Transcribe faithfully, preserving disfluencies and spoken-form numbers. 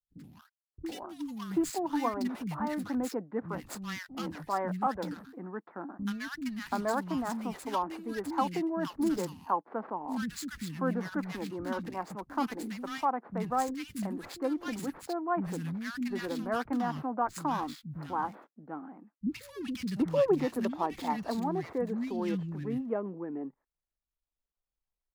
Four, people who are inspired to make a difference and inspire others in return. American National's philosophy is helping where it's needed helps us all. For a description of the American National companies, the products they write, and the states in which they're licensed, visit american national dot com slash dine. Before we get to the podcast, I want to share the story of three young women